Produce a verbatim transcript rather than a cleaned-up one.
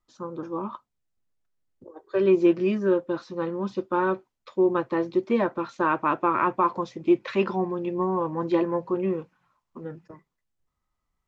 sans devoir. Après, les églises, euh, personnellement, c'est pas trop ma tasse de thé, à part ça, à part, à part, à part quand c'est des très grands monuments euh, mondialement connus euh, en même temps.